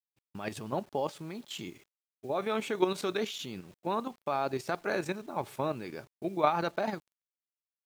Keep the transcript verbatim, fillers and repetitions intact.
mas eu não posso mentir. O avião chegou no seu destino. Quando o padre se apresenta na alfândega, o guarda pergunta: